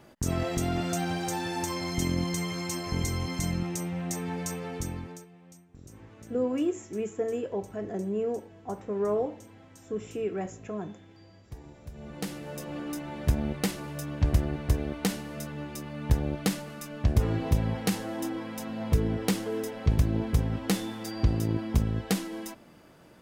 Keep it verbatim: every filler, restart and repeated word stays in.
Louis recently opened a new Otoro sushi restaurant.